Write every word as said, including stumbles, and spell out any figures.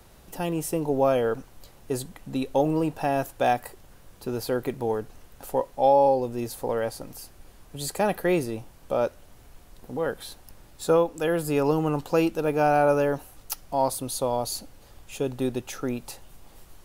tiny single wire is the only path back to the circuit board for all of these fluorescents, which is kind of crazy, but it works. So there's the aluminum plate that I got out of there. Awesome sauce. Should do the treat.